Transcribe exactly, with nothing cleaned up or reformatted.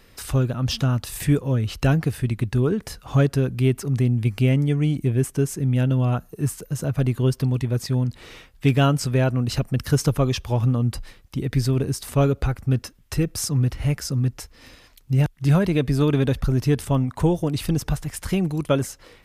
Folge am Start für euch. Danke für die Geduld. Heute geht es um den Veganuary. Ihr wisst es, im Januar ist es einfach die größte Motivation, vegan zu werden. Und ich habe mit Christopher gesprochen und die Episode ist vollgepackt mit Tipps und mit Hacks und mit, ja, die heutige Episode wird euch präsentiert von Koro und ich finde, es passt extrem gut, weil es